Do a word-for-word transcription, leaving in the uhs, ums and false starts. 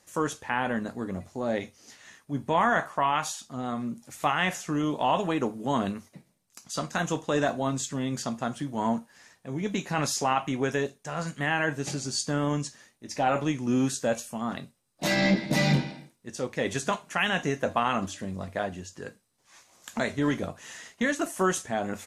first pattern that we're going to play. We bar across um, five through all the way to one. Sometimes we'll play that one string, sometimes we won't. And we can be kind of sloppy with it. Doesn't matter. This is the Stones. It's got to be loose. That's fine. It's okay. Just don't try not to hit the bottom string like I just did. All right, here we go. Here's the first pattern.